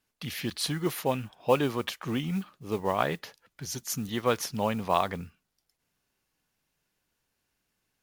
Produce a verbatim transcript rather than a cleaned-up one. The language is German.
Die vier Züge von Hollywood Dream: The Ride besitzen jeweils neun Wagen.